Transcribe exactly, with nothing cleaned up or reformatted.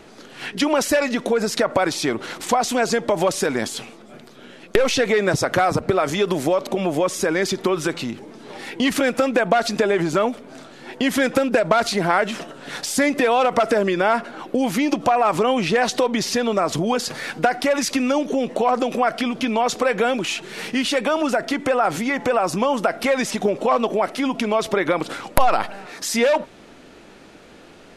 de uma série de coisas que apareceram. Faço um exemplo para Vossa Excelência. Eu cheguei nessa casa pela via do voto, como Vossa Excelência e todos aqui, enfrentando debate em televisão, enfrentando debate em rádio, sem ter hora para terminar, ouvindo palavrão, gesto obsceno nas ruas, daqueles que não concordam com aquilo que nós pregamos. E chegamos aqui pela via e pelas mãos daqueles que concordam com aquilo que nós pregamos. Ora, se eu